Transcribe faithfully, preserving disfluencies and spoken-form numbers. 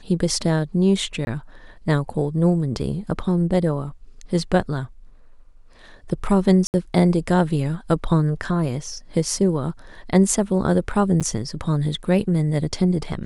he bestowed Neustria, now called Normandy, upon Bedor, his butler, the province of Andigavia upon Caius, his sewer, and several other provinces upon his great men that attended him.